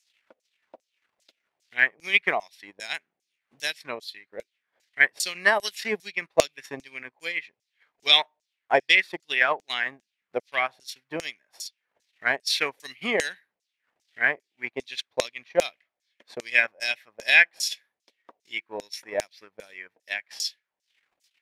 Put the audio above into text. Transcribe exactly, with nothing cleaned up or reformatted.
Right? We can all see that. That's no secret. Right? So now let's see if we can plug this into an equation. Well, I basically outlined the process of doing this. Right? So from here, right, we can just plug and chug. So we have f of x equals the absolute value of x